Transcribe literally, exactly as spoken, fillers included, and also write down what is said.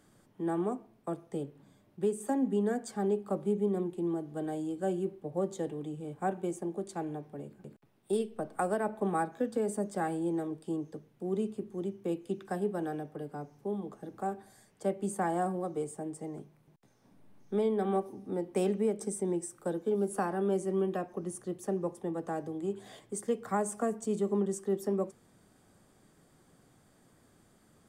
नमक और तेल। बेसन बिना छाने कभी भी नमकीन मत बनाइएगा, ये बहुत ज़रूरी है, हर बेसन को छानना पड़ेगा। एक बात, अगर आपको मार्केट जैसा चाहिए नमकीन तो पूरी की पूरी पैकेट का ही बनाना पड़ेगा आपको, घर का चाहे पिसाया हुआ बेसन से नहीं। मैं नमक में तेल भी अच्छे से मिक्स करके, मैं सारा मेजरमेंट आपको डिस्क्रिप्शन बॉक्स में बता दूंगी, इसलिए खास खास चीज़ों को मैं डिस्क्रिप्शन बॉक्स